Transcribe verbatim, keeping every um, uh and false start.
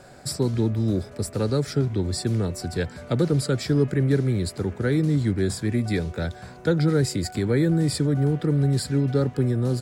до двух, пострадавших до восемнадцати. Об этом сообщила премьер-министр Украины Юлия Свириденко. Также российские военные сегодня утром нанесли удар по неназванному